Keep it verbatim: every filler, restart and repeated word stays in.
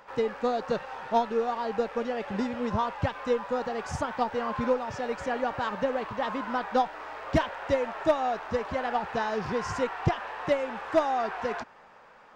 Captain Foot en dehors, Albert Monnier avec Living with Heart. Captain Foot avec cinquante et un kilos, lancé à l'extérieur par Derek David maintenant. Captain Foot qui a l'avantage et c'est Captain Foot.